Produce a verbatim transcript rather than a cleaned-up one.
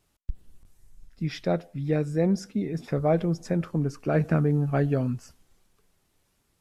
Die Stadt Wjasemski ist Verwaltungszentrum des gleichnamigen Rajons.